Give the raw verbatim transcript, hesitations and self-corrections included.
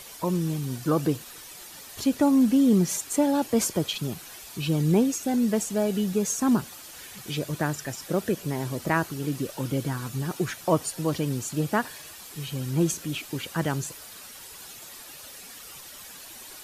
o mění zloby. Přitom vím zcela bezpečně, že nejsem ve své bídě sama, že otázka spropitného trápí lidi odedávna, už od stvoření světa, že nejspíš už Adam